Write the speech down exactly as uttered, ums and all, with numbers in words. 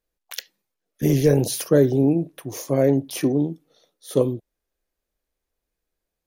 Vegans trying to fine tune some